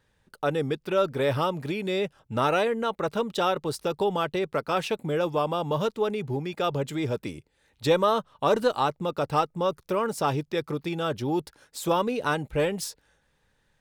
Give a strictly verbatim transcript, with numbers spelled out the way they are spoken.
અને મિત્ર ગ્રેહામ ગ્રીને નારાયણનાં પ્રથમ ચાર પુસ્તકો માટે પ્રકાશક મેળવવામાં મહત્ત્વની ભૂમિકા ભજવી હતી, જેમાં અર્ધ આત્મકથાત્મક ત્રણ સાહિત્યકૃતિના જૂથ સ્વામી એન્ડ ફ્રેન્ડ્સ